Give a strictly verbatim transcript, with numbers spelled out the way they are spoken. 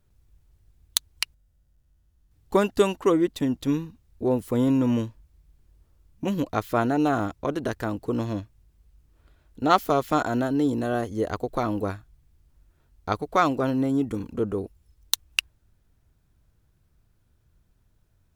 Kontonkorowi tuntum wɔ mfonyin no mu. Muhu afraanan a ɔdeda kanko no ho. N'afaafa anan no nyinaa yɛ akokɔangua. Akokɔangua no n'enyi dum dodow.